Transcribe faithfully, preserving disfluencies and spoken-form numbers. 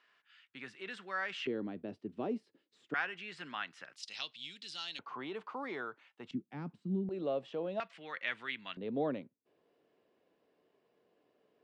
because it is where I share my best advice, strategies, and mindsets to help you design a creative career that you absolutely love showing up for every Monday morning.